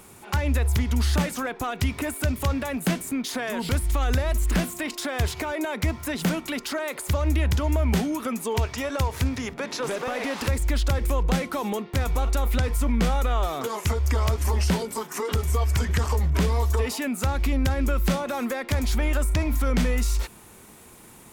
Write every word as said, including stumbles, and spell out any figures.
einsetzt wie du Scheiß-Rapper, die Kissen von deinen Sitzen trash. Du bist verletzt, riss dich trash, keiner gibt sich wirklich Tracks von dir dummem Hurensohn. Vor dir laufen die Bitches weg. Werd bei dir Drecksgestalt vorbeikommen und per Butterfly zum Mörder. Der Fettgehalt von Schnauze für den saftigeren Burger. Dich in Sarg hinein befördern wär kein schweres Ding für mich.